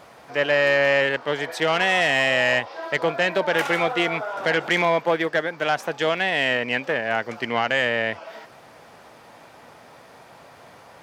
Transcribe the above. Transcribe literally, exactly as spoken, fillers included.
delle posizioni e, e contento per il primo team, per il primo podio della stagione e niente, a continuare